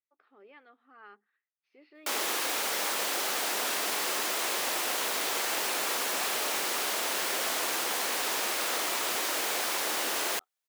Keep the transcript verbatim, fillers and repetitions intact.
考验的话，其实也